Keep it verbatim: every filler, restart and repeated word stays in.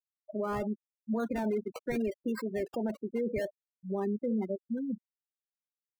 while I'm working on these extraneous pieces, there's so much to do here, one thing at a time.